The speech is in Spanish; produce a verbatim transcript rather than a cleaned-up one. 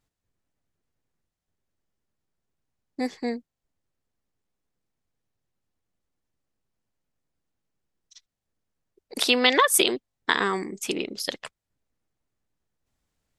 Ujú. Jimena, sí. Ah, sí, vimos cerca.